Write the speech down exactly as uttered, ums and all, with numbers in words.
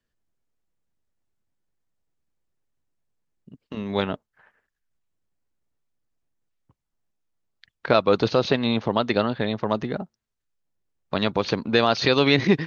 Mm, Bueno, claro, pero tú estás en informática, ¿no? Ingeniería informática. Coño, pues em, demasiado bien,